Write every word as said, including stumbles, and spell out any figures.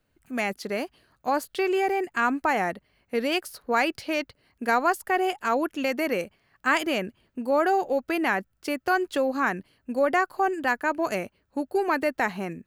Match ᱨᱮ Australia ᱨᱮᱱ umpire Rex Whitehead ᱜᱟᱣᱟᱥᱠᱟᱨᱮ out ᱞᱮᱫᱮᱨᱮ ᱟᱡᱨᱮᱱ ᱜᱚᱲᱚ ᱳᱯᱮᱱᱟᱨ ᱪᱮᱛᱚᱱ ᱪᱳᱣᱦᱟᱱ ᱜᱚᱰᱟ ᱠᱷᱚᱱ ᱨᱟᱠᱟᱵᱚᱜ ᱮ ᱦᱩᱠᱩᱢ ᱟᱫᱮ ᱛᱟᱦᱮᱱ ᱾